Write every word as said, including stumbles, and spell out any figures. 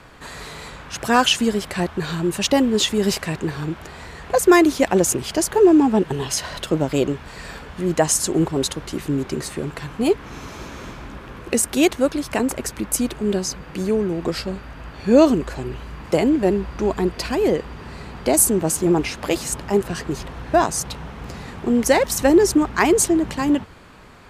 Sprachschwierigkeiten haben, Verständnisschwierigkeiten haben. Das meine ich hier alles nicht. Das können wir mal wann anders drüber reden, wie das zu unkonstruktiven Meetings führen kann. Nee, es geht wirklich ganz explizit um das biologische Hören können. Denn wenn du einen Teil dessen, was jemand spricht, einfach nicht hörst, und selbst wenn es nur einzelne kleine